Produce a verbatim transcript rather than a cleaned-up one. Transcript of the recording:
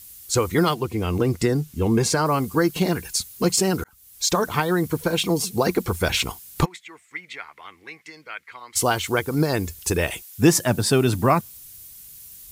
So if you're not looking on LinkedIn, you'll miss out on great candidates like Sandra. Start hiring professionals like a professional. Post your free job on linkedin dot com slash recommend today. This episode is brought